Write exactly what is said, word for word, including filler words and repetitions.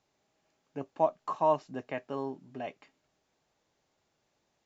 the pot calls the kettle black